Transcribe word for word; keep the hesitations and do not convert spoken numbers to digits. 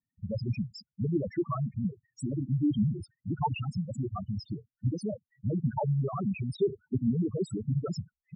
Investigations. Maybe a true crime committed. Celebrity engagement news. You call shots investigate podcast too. And guess what? Now you can call D V R insurance too. If you know your host with who doesn't.